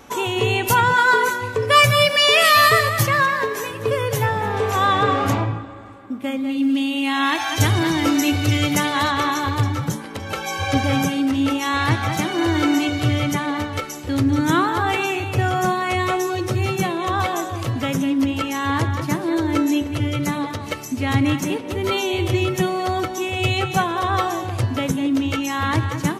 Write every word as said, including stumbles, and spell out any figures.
गली में आचा निकला, गली में आचा निकला, तुम आए तो आया मुझे याद, गली में आचा निकला, जाने कितने दिनों के बाद गली में आचा